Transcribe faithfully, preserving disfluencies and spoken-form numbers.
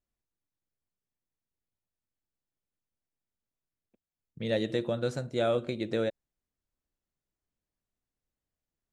Mira, yo te cuento, Santiago, que yo te voy